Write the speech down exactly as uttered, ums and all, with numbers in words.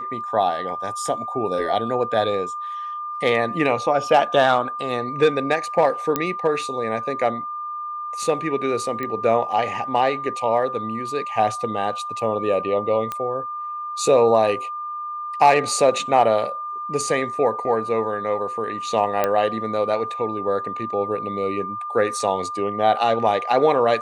me cry. I go, that's something cool there. I don't know what that is. And, you know, so I sat down, and then the next part for me personally, and I think I'm, some people do this, some people don't. I ha- my guitar, the music has to match the tone of the idea I'm going for. So like, I am such not a, the same four chords over and over for each song I write, even though that would totally work. And people have written a million great songs doing that. I like, I want to write